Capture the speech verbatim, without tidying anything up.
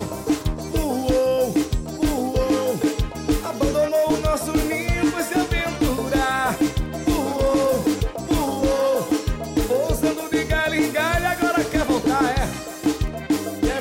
Voou, voou, abandonou o nosso ninho, foi se aventurar. Voou, voou, pousando de galho em galho, agora quer voltar, é.